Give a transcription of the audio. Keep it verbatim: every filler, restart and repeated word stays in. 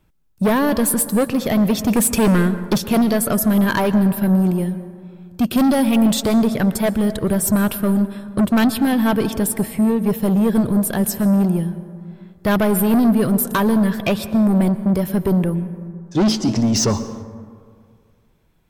Ja, das ist wirklich ein wichtiges Thema. Ich kenne das aus meiner eigenen Familie. Die Kinder hängen ständig am Tablet oder Smartphone und manchmal habe ich das Gefühl, wir verlieren uns als Familie. Dabei sehnen wir uns alle nach echten Momenten der Verbindung. Richtig, Lisa.